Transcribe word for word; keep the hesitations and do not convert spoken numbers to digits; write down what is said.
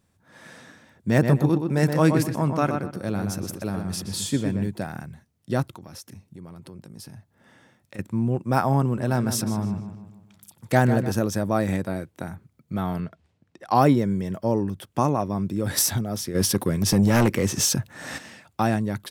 Meitä, on, meitä oikeasti on tarkoitettu elää sellaista elämää, missä me syvennytään jatkuvasti Jumalan tuntemiseen. Et mä oon mun elämässä, mä oon käynyt läpi sellaisia vaiheita, että mä oon aiemmin ollut palavampi joissain asioissa kuin sen jälkeisissä